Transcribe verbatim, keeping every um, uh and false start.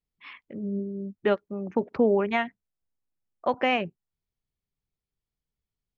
ừm, được phục thù đấy nha. Ok.